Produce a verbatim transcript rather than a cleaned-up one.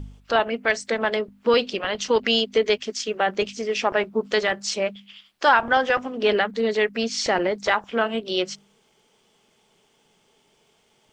তো আমি ফার্স্টে মানে বই কি মানে ছবিতে দেখেছি বা দেখেছি যে সবাই ঘুরতে যাচ্ছে। তো আমরাও যখন গেলাম দুই হাজার বিশ সালে জাফলং এ গিয়েছি।